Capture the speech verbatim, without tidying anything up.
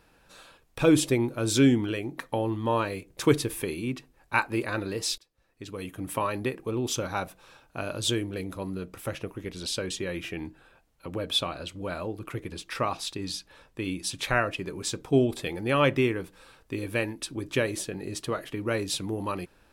posting a Zoom link on my Twitter feed, at The Analyst, is where you can find it. We'll also have uh, a Zoom link on the Professional Cricketers Association uh, website as well. The Cricketers Trust is the it's a charity that we're supporting. And the idea of the event with Jason is to actually raise some more money